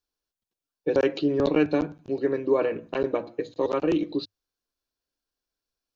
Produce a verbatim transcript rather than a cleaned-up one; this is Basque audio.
Eraikin horretan mugimenduaren hainbat ezaugarri ikusi daitezke.